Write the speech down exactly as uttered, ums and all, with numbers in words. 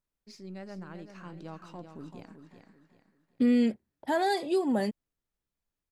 是应该在哪里看比较靠谱一点啊？嗯，它的入门